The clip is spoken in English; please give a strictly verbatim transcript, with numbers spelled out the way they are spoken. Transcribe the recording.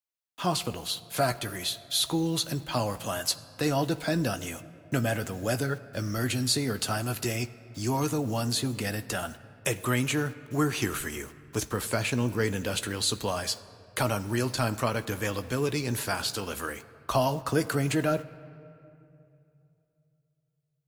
Hospitals, factories, schools, and power plants, they all depend on you. No matter the weather, emergency, or time of day, you're the ones who get it done. At Grainger, we're here for you with professional-grade industrial supplies. Count on real-time product availability and fast delivery. Call, click Grainger dot com.